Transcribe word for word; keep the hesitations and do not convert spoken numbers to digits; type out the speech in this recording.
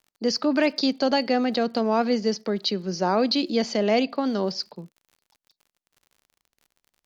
Descubra aqui toda a gama de automóveis desportivos Audi e acelere conosco!